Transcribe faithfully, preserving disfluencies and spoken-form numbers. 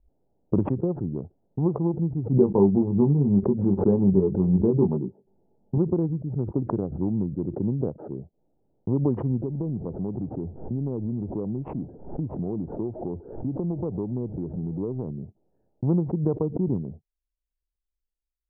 Прочитав ее, вы хлопнете себя по лбу в думании, как же сами до этого не додумались. Вы поразитесь, насколько разумны ее рекомендации. Вы больше никогда не посмотрите ни на один рекламный щит, письмо, листовку и тому подобное отрезанными глазами. Вы навсегда потеряны.